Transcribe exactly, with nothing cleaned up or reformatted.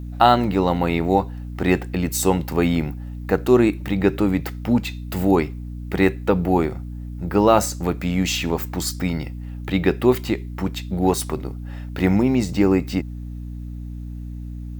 ангела моего пред лицом Твоим, который приготовит путь Твой пред Тобою, глас вопиющего в пустыне. Приготовьте путь Господу, прямыми сделайте